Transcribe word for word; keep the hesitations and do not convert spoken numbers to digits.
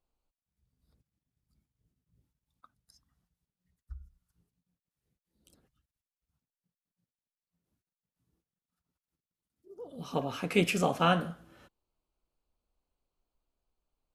好吧，还可以吃早饭呢。